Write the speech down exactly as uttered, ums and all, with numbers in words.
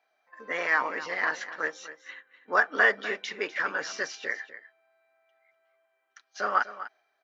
they always asked was, what led you to become a sister? So